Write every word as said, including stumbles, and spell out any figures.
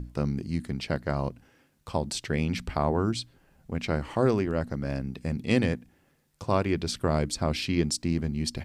them that you can check out called Strange Powers, which I heartily recommend. And in it, Claudia describes how she and Stephen used to